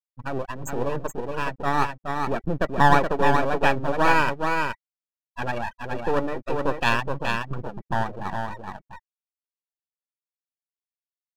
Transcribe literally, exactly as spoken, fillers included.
หรืออันสูโรปสุราก็อย่าเพิ่งจะปล่อยตัวเองแล้วกันเพราะว่าว่าอะไรอะอะไรตัวในตัวในการตัวการมันจะปล่อยละอ่อนละ